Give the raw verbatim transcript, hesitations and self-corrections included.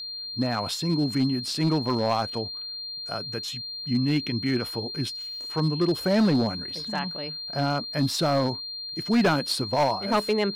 Now, a single vineyard, single varietal uh, that's unique and beautiful is from the little family wineries. Exactly. Uh, and so if we don't survive... You're helping them